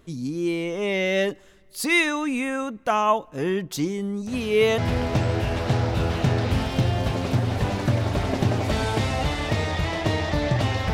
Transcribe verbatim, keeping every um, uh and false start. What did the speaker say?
言，就有道而真言。